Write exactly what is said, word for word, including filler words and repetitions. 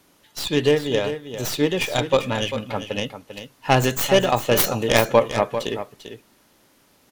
Swedavia, the Swedish airport management company, has its head office on the airport property.